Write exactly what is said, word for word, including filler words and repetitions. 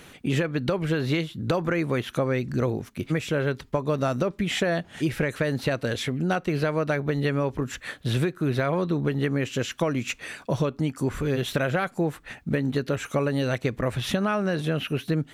i żeby dobrze zjeść dobrej wojskowej grochówki. Myślę, że to pogoda dopisze i frekwencja też. Na tych zawodach będziemy oprócz zwykłych zawodów, będziemy jeszcze szkolić ochotników, strażaków. Będzie to szkolenie takie profesjonalne, w związku z tym